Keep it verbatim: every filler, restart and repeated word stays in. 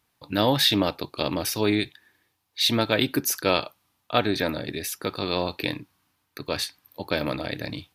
直島とか、まあそういう島がいくつかあるじゃないですか、香川県とかし岡山の間に。